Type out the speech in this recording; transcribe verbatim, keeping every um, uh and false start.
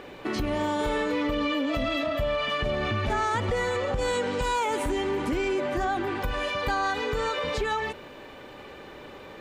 Ta đứng im nghe rừng thì thầm, ta ngước trông.